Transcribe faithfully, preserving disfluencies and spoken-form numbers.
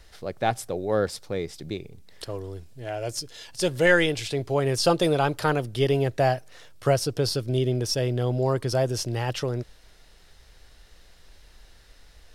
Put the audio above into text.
Like, that's the worst place to be. Totally. Yeah, that's it's a very interesting point. It's something that I'm kind of getting at that precipice of needing to say no more, because I have this natural in-